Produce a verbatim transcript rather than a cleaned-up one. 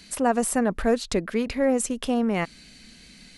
Leveson approached to greet her as he came in.